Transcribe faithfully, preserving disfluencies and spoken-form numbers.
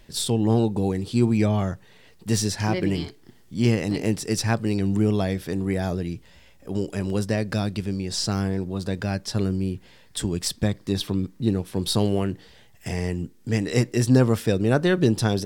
It's so long ago, and here we are. This is happening. Yeah, and, and it's, it's happening in real life, in reality. And was that God giving me a sign? Was that God telling me to expect this from, you know, from someone? And man, it, it's never failed me. Now, there have been times